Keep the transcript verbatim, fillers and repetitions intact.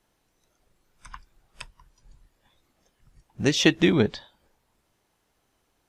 This should do it.